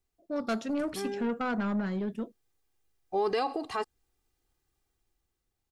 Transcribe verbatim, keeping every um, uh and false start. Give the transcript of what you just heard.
어, 나중에 혹시 음, 결과 나오면 알려줘. 어, 내가 꼭 다시